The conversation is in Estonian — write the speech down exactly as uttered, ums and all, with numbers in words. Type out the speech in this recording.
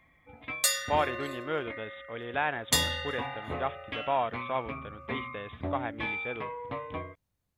Paari tunni möödudes oli lääne suunas purjetanud jahtide paar saavutanud teiste eest kahe millise edu.